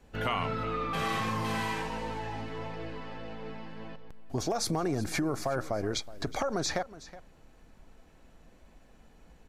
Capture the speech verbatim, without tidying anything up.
With less money and fewer firefighters, departments have